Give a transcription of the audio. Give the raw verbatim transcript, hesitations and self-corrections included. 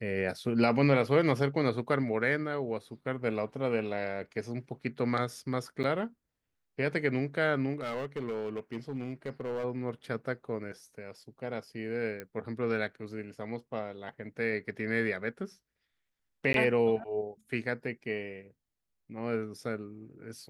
Eh, azu- la, bueno, la suelen hacer con azúcar morena o azúcar de la otra, de la que es un poquito más, más clara. Fíjate que nunca, nunca, ahora que lo, lo pienso, nunca he probado una horchata con este azúcar así de, por ejemplo, de la que utilizamos para la gente que tiene diabetes. Ah, Pero fíjate que no, es, o sea, el- es